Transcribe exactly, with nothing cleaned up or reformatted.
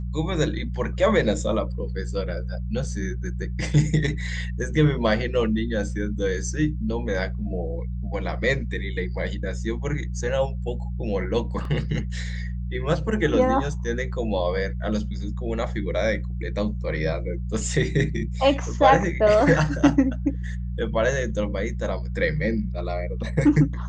¿Cómo es el- ¿Y por qué amenazó a la profesora? O sea, no sé, de- de- es que me imagino a un niño haciendo eso y no me da como, como la mente ni la imaginación porque suena un poco como loco. Y más porque los Quiero, niños tienden como a ver a los profesores como una figura de completa autoridad, ¿no? Entonces, me parece exacto. que, me parece que te lo va a tremenda, la verdad.